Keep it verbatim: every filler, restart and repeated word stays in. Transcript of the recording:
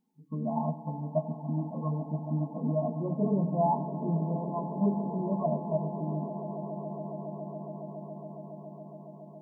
tituladas como cafecito, como cafecito, ya, yo quiero que sea un idioma muy sencillo para estar recibiendo.